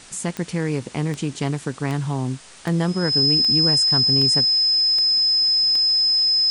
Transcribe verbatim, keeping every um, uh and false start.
Secretary of Energy Jennifer Granholm, a number of elite U S companies have